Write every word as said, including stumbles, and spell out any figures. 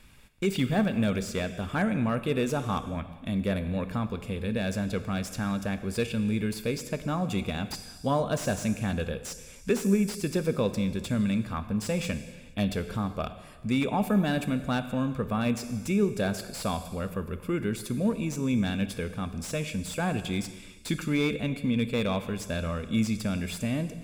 If you haven't noticed yet, the hiring market is a hot one, and getting more complicated as enterprise talent acquisition leaders face technology gaps while assessing candidates. This leads to difficulty in determining compensation. Enter Compa. The offer management platform provides deal desk software for recruiters to more easily manage their compensation strategies, to create and communicate offers that are easy to understand